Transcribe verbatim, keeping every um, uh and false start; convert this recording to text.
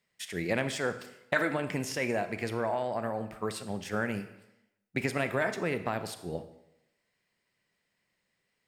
And I'm sure everyone can say that because we're all on our own personal journey. Because when I graduated Bible school,